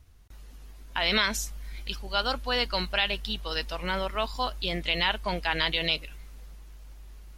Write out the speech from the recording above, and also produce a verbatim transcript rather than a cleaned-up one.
Además, el jugador puede comprar equipo de Tornado Rojo y entrenar con Canario Negro.